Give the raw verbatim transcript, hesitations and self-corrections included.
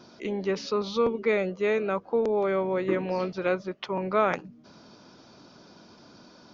ingeso z'ubwenge, nakuyoboye mu nzira zitunganye